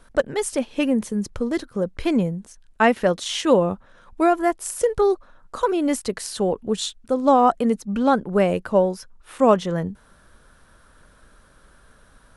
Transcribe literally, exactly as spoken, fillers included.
But Mister Higginson's political opinions, I felt sure, were of that simple, communistic sort which the law in its blunt way calls fraudulent.